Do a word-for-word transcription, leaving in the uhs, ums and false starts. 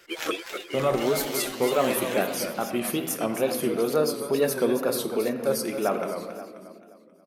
Són arbusts poc ramificats, epífits amb rels fibroses, fulles caduques suculentes i glabres.